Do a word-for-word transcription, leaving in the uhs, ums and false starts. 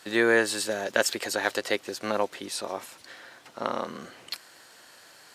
to do is, is that that's because I have to take this metal piece off. Um,